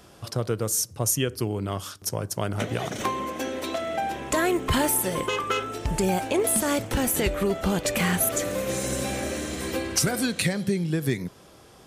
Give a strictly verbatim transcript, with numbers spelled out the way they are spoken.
hatte, das passiert so nach zwei, zweieinhalb Jahren. Dein Puzzle, der Inside Puzzle Group Podcast. Travel, Camping, Living.